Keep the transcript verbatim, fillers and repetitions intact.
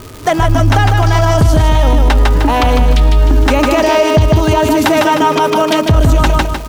De no contar con el deseo. Ey, ¿quién quiere ir a estudiar si se gana más con extorsión?